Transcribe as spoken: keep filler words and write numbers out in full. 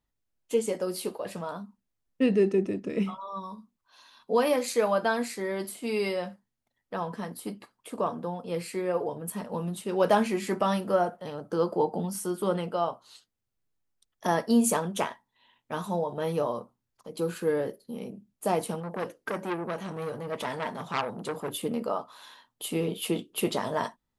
这些都去过是吗？对对对对对。哦，我也是，我当时去，让我看，去去广东也是我们才我们去，我当时是帮一个呃德国公司做那个呃音响展，然后我们有就是嗯在全国各各地，如果他们有那个展览的话，我们就会去那个去去去展览。